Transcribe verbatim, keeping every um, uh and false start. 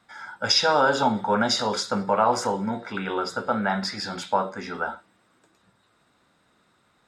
Això és on conèixer els temporals del nucli i les dependències ens pot ajudar.